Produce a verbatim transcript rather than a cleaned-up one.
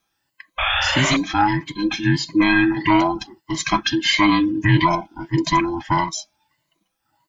Season five introduced Mary McDonald as Captain Shannon Reader of Internal Affairs.